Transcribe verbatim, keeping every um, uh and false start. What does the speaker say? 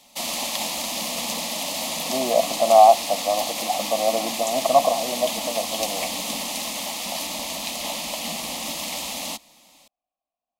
ليه يا اخي؟ انا عكسك، انا كنت بحب الرياضه جدا وممكن اكره اي ماده تانية بسبب الرياضه.